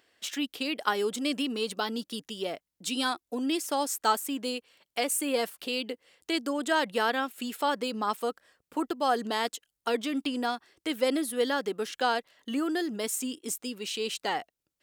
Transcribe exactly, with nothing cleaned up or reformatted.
राश्ट्री खेढ आयोजनें दी मेजबानी कीती ऐ, जि'यां उन्नी सौ सतासी दे एसएएफ खेढ ते दो ज्हार ञारां फीफा दे माफक फुटबाल मैच अर्जेंटीना ते वेनेजुएला दे बश्कार लियोनेल मेस्सी इसदी विशेशता ऐ।